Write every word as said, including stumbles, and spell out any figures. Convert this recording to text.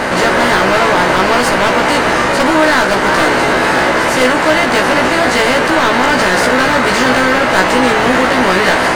आमर सभापति सब आगे को चलते तेणुक डेफिनेटली जेहेतु आम झारसुगुड़ा विजु जनता दल प्रार्थी मुझे गोटे महिला